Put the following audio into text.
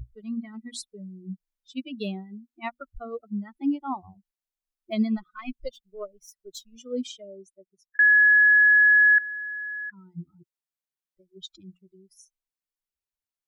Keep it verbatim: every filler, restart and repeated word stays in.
putting down her spoon, she began, apropos of nothing at all, and in the high-pitched voice which usually shows that this time they wish to introduce.